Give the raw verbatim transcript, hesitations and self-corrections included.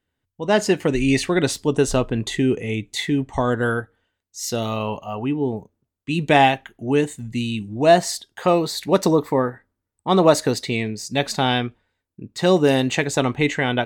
Well, that's it for the East. We're going to split this up into a two-parter. So uh, we will be back with the West Coast, what to look for on the West Coast teams next time. Until then, check us out on patreon.com